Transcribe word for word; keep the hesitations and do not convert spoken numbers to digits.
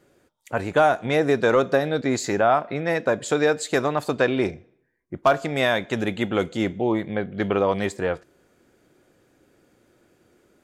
Αρχικά, μια ιδιαιτερότητα είναι ότι η σειρά είναι τα επεισόδια της σχεδόν αυτοτελή. Υπάρχει μια κεντρική πλοκή που, με την πρωταγωνίστρια αυτή.